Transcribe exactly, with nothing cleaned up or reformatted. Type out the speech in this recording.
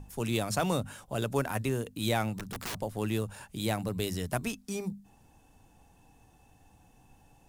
portfolio yang sama walaupun ada yang bertukar portfolio yang berbeza. Tapi im-